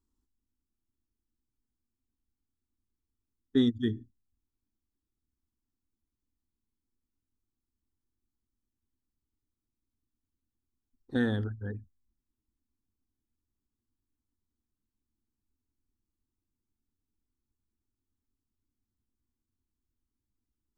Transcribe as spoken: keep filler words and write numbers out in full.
Sim, sim. É, é verdade.